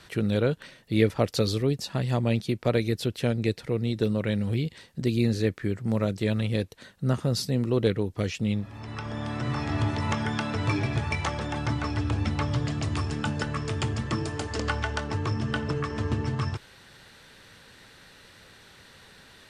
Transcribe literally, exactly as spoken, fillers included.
ությունները եւ հարցազրույց հայ համայնքի բարեկեցության գետրոնի դնորենուհի Դիգին Զեփյուր Մուրադյանի հետ նախանցնիմ լուրերով բաժնին